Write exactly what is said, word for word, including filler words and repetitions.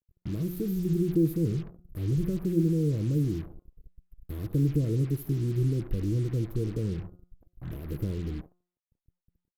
Masters degree కోసం అమెరికాకు వెళ్ళిన ఓ అమ్మాయి ఆకలితో అలమటిస్తూ వీధుల్లో పర్యాలు కలిసి వెళ్ళడం బాధగా ఉంది.